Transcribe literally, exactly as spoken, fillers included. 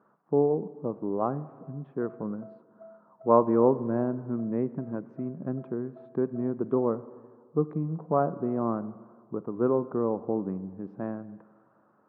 full of life and cheerfulness, while the old man whom Nathan had seen enter stood near the door, looking quietly on, with a little girl holding his hand.